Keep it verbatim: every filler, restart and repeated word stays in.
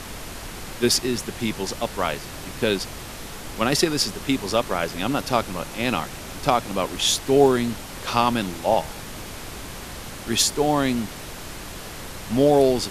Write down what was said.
this is the people's uprising. Because when I say this is the people's uprising, I'm not talking about anarchy. I'm talking about restoring common law, restoring morals